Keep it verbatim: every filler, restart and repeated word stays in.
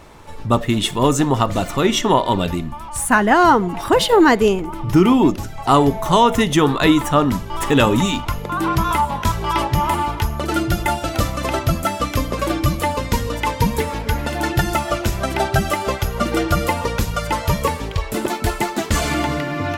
با پیشواز محبت‌های شما آمدیم. سلام، خوش آمدین. درود، اوقات جمعه تان طلایی.